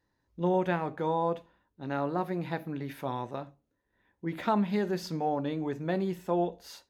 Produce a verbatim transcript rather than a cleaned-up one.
Lord our God and our loving Heavenly Father, we come here this morning with many thoughts